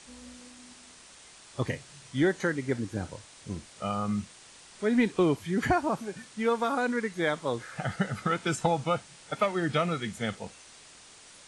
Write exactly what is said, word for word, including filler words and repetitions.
Okay, your turn to give an example. Oof. Um, what do you mean, oof? You have you have a hundred examples. I wrote this whole book. I thought we were done with examples.